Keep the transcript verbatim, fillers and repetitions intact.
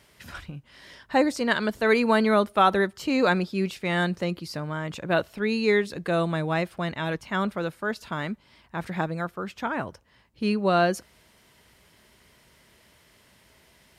Funny. Hi, Christina. I'm a thirty-one-year-old father of two. I'm a huge fan. Thank you so much. About three years ago, my wife went out of town for the first time after having our first child. He was